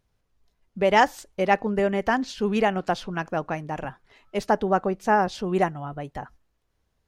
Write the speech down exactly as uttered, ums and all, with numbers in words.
Beraz, erakunde honetan subiranotasunak dauka indarra. Estatu bakoitza subiranoa baita.